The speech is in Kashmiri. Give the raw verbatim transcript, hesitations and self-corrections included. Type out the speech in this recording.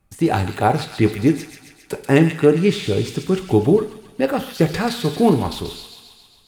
تی اہلکارس ٹپ دژ تہٕ أمۍ کٔر یہ شائستہ پٲٹھۍ قبول۔ مےٚ گوٚو سٮ۪ٹھاہ سکون محسوس۔